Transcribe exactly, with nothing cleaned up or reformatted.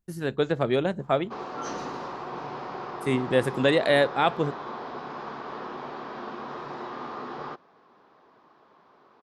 ¿Sí ¿Se recuerda de Fabiola, de Fabi? Sí, de la secundaria. Eh, ah, pues